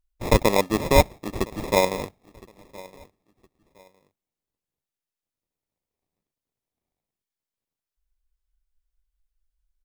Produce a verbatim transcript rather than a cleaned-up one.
Ça camarade de sort, et ça te fera...